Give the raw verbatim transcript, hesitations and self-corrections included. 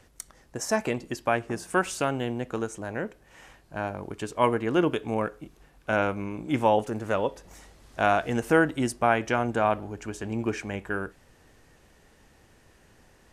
The second is by his first son named Nicholas Leonard, uh, which is already a little bit more um, evolved and developed. Uh, and the third is by John Dodd, which was an English maker.